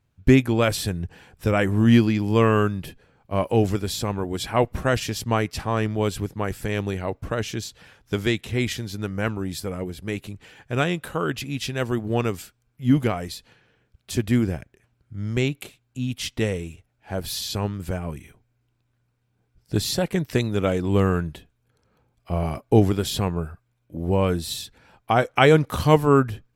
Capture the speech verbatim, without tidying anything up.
big lesson that I really learned uh, over the summer was how precious my time was with my family, how precious the vacations and the memories that I was making. And I encourage each and every one of you guys to do that. Make each day have some value. The second thing that I learned uh, over the summer was I, I uncovered